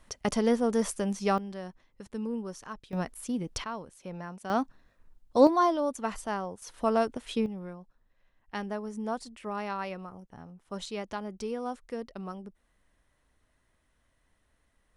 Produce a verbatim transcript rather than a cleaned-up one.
At a little distance yonder, if the moon was up, you might see the towers here, ma'amselle. All my lord's vassals followed the funeral, and there was not a dry eye among them, for she had done a deal of good among the